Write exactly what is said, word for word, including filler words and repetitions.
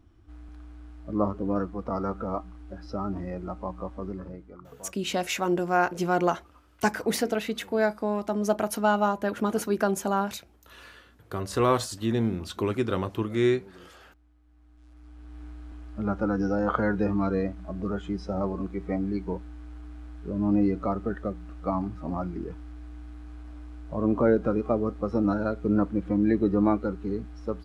अल्लाह तबारक व तआला का एहसान है, अल्लाह पाक का फज़ल है कि अल्लाह šéf Švandova divadla. Tak už se trošičku jako tam zapracováváte, už máte svůj kancelář? Kancelář sdílím s kolegy dramaturgy. अल्लाह ताला जज़ाए खैर दे हमारे अब्दुल रशीद साहब और उनकी फैमिली को, उन्होंने ये कारपेट का काम संभाल लिया और उनका ये तरीक़ा बहुत पसंद आया कि उन्होंने अपनी फैमिली को जमा करके सब